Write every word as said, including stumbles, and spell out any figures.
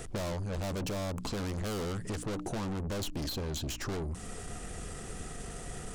well, he'll have a job clearing her if what Cornwood Busby says is true.